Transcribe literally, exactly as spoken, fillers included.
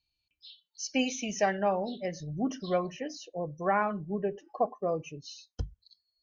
Species are known as wood roaches or brown wooded cockroaches.